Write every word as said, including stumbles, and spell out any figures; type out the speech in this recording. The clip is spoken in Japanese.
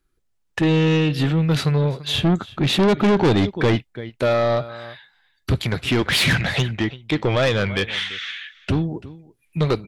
で、自分がその修学、修学旅行で一回行った時の記憶しかないんで、結構前なんで、どう、なんか